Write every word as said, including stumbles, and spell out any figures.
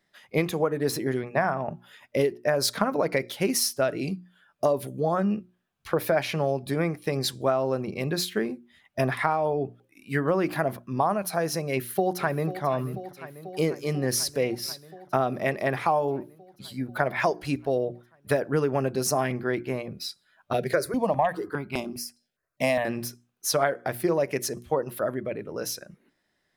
into what it is that you're doing now, it as kind of like a case study of one professional doing things well in the industry and how you're really kind of monetizing a full-time income in, in this space, um, and, and how you kind of help people that really want to design great games, uh, because we want to market great games. And so I, I feel like it's important for everybody to listen.